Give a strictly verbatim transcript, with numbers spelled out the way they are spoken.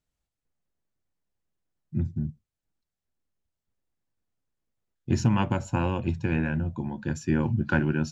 Ujú. Eso me ha pasado este verano, como que ha sido muy caluroso